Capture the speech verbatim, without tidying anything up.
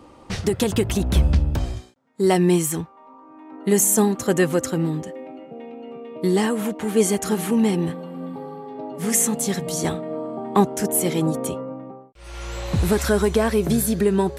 de quelques clics. La maison, le centre de votre monde. Là où vous pouvez être vous-même, vous sentir bien, en toute sérénité. Votre regard est visiblement